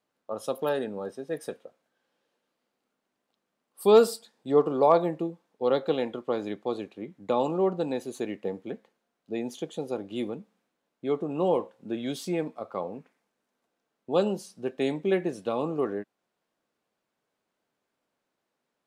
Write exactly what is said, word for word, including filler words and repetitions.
or supplier invoices, et cetera. First, you have to log into Oracle Enterprise Repository, download the necessary template. The instructions are given. You have to note the U C M account. Once the template is downloaded,